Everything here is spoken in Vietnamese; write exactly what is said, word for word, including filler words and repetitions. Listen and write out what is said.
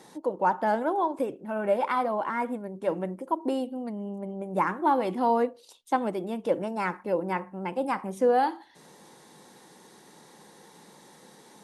cũng quá trớn đúng không? Thì hồi đấy idol ai thì mình kiểu mình cứ copy, mình mình mình dán qua vậy thôi. Xong rồi tự nhiên kiểu nghe nhạc, kiểu nhạc mấy cái nhạc ngày xưa á,